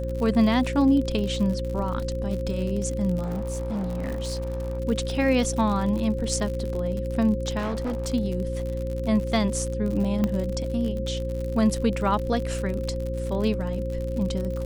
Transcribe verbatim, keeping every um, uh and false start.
or the natural mutations brought by days and months and years, which carry us on imperceptibly from childhood to youth, and thence through manhood to age, whence we drop like fruit, fully ripe, into the